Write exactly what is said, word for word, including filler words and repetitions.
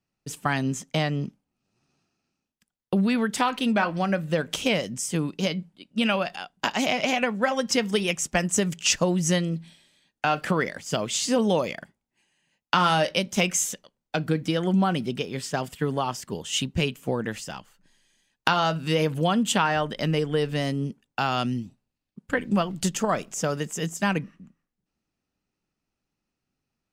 his friends, and we were talking about one of their kids who had, you know, had a relatively expensive chosen uh, career. So she's a lawyer. Uh, it takes a good deal of money to get yourself through law school. She paid for it herself. Uh, they have one child, and they live in um, pretty well Detroit. So that's it's not a